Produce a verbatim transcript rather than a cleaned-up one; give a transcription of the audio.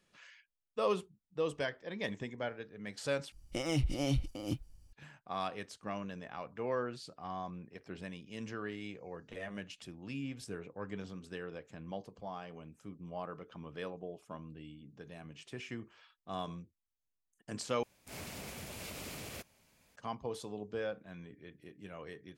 those those back. And again, you think about it, it, it makes sense. Uh, it's grown in the outdoors. Um, if there's any injury or damage to leaves, there's organisms there that can multiply when food and water become available from the, the damaged tissue. Um, and so compost a little bit, and it, it you know, it, it